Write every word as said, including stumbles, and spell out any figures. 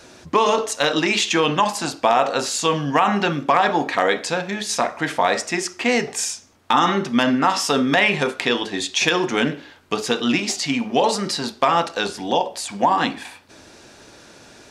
But at least you're not as bad as some random Bible character who sacrificed his kids. And Manasseh may have killed his children, but at least he wasn't as bad as Lot's wife.